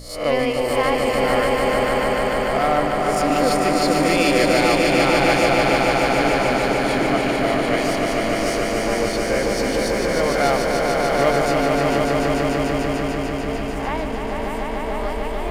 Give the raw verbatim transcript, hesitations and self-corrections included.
Really excited about it. Um, it's interesting to me about What's interesting to know about Robert E.